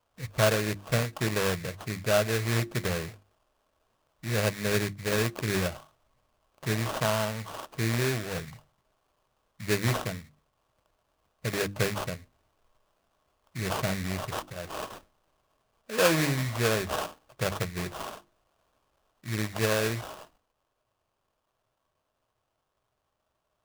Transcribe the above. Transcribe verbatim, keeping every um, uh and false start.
Father, we thank you, Lord, that we gather here today. You have made it very clear through the songs, through your word, the vision for the attention, your Son Jesus Christ. Lord, we rejoice because of this. We rejoice